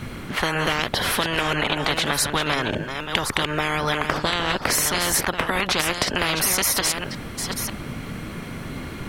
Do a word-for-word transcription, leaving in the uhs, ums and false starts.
than that for non-Indigenous women. Doctor Marilyn Clark says the project, named Sister